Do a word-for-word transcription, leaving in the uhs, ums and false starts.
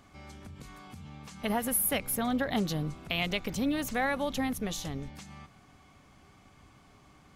It has a six-cylinder engine and a continuous variable transmission.